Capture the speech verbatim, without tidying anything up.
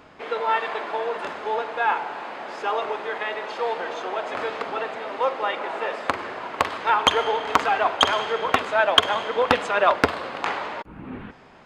The line of the cones and pull it back. Sell it with your head and shoulders. So what's a good, what it's going to look like is this. Pound dribble inside out, pound dribble inside out, pound dribble inside out.